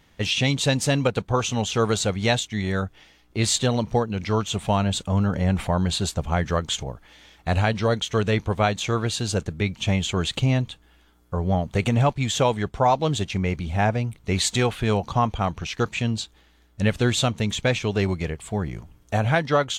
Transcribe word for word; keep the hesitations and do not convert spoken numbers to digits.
has changed since then, but the personal service of yesteryear is still important to George Sofonis, owner and pharmacist of High Drugstore. At High Drugstore, they provide services that the big chain stores can't or won't. They can help you solve your problems that you may be having. They still fill compound prescriptions, and if there's something special, they will get it for you. At High Drugstore,